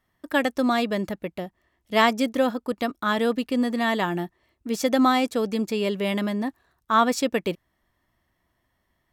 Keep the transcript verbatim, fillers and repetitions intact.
കടത്തുമായി ബന്ധപ്പെട്ട് രാജ്യദ്രോഹക്കുറ്റം ആരോപിക്കുന്നതിനാലാണ് വിശദമായ ചോദ്യം ചെയ്യൽ വേണമെന്ന് ആവശ്യപ്പെട്ടി